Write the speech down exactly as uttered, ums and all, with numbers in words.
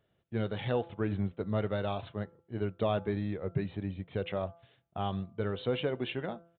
you know, the health reasons that motivate us, when it, either diabetes, obesities, et cetera, um, that are associated with sugar.